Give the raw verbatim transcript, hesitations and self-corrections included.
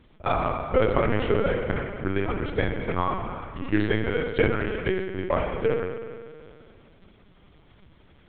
Uh, but I just want to make sure that I kind of really understand the phenomenon. You're saying that it's generated basically by the